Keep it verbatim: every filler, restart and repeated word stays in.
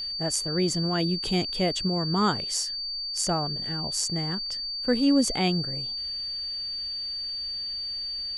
"That's the reason why you can't catch more mice," Solomon Owl snapped, for he was angry.